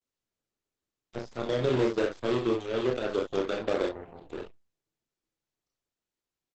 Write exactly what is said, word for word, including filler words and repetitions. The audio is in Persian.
از تمام لذت‌های دنیای غذا خوردن برامون مونده.